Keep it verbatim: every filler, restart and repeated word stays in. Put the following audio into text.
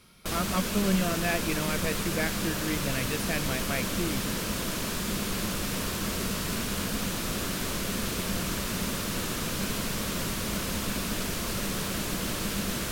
I'm, I'm feeling you on that. You know, I've had two back surgeries and I just had my, my Achilles.